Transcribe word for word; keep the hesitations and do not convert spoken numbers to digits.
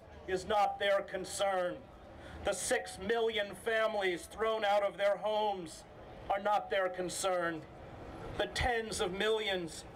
is not their concern. The six million families thrown out of their homes are not their concern. The tens of millions